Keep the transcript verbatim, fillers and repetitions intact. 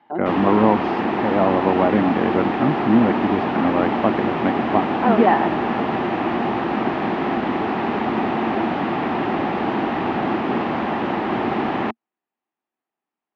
Uh, morose tale of a wedding day, but it sounds to me like you just kind of like, fuck it, let's make it fun. Oh, yeah.